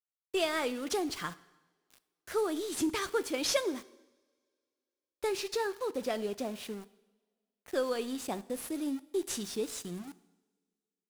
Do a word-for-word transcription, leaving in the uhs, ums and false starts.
恋爱如战场，可我已经大获全胜了。但是战后的战略战术，可我已想和司令一起学习。